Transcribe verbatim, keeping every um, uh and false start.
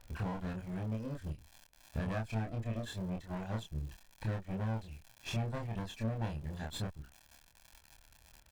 and called on her in the evening, and after introducing me to her husband, Count Rinaldi, she invited us to remain and have supper.